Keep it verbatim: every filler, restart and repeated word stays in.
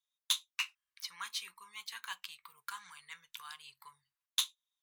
kimwe ky'ikumi eky'akakiikuro kamwe n'emitwaro ikumi.